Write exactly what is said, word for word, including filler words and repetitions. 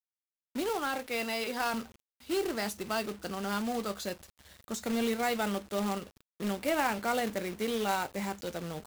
minun arkeen ei ihan hirveästi vaikuttanut nämä muutokset, koska minä olin raivannut tuohon minun kevään kalenterin tilaa tehdä tuota minun